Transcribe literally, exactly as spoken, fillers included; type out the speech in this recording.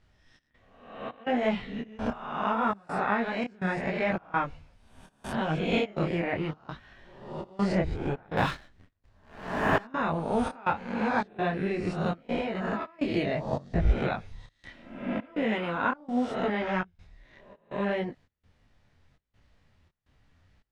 Aina ensimmäistä kertaa tällaisen etokirjailta konseptilla. Tämä on osa Jyväskylän yliopiston Tehdään kaikille konseptilla. Nimeni on Anu Mustonen ja olen